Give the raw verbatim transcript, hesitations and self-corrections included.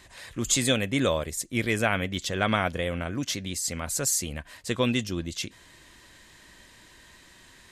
L'uccisione di Loris, il riesame dice la madre è una lucidissima assassina, secondo i giudici